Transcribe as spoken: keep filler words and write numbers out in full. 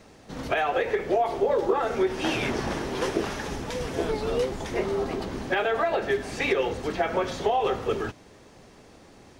Well, they can walk or run with ease. Now, their relatives, seals, which have much smaller flippers,